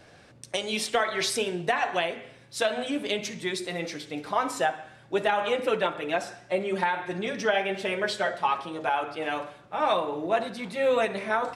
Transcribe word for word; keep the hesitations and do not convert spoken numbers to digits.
and you start your scene that way, suddenly you've introduced an interesting concept without info dumping us, and you have the new Dragon Tamer start talking about, you know, oh, what did you do and how